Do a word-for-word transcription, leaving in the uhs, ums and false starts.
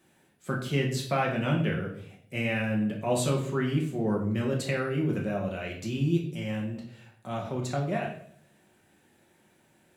for kids five and under, and also free for military with a valid I D and a hotel get.